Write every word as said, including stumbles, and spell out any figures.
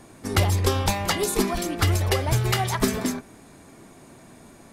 ليس موحدون ولكن الأقدم.